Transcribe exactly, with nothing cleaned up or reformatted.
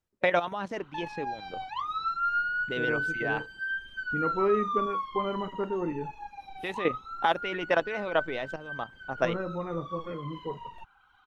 Pero vamos a hacer diez segundos de Pero sí velocidad. que- Y no puedo ir poner, poner más categorías. Sí, sí. Arte, literatura y geografía, esas dos más. Hasta ahí. Ponelo, ponelo, ponelo, no importa.